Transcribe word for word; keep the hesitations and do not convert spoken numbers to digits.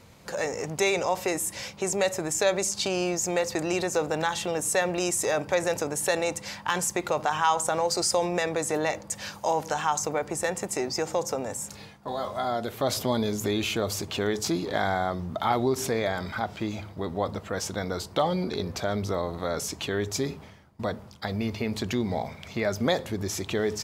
A day in office, he's met with the service chiefs, met with leaders of the National Assembly, um, President of the Senate and Speaker of the House, and also some members-elect of the House of Representatives. Your thoughts on this? Well, uh, the first one is the issue of security. Um, I will say I'm happy with what the President has done in terms of uh, security, but I need him to do more. He has met with the security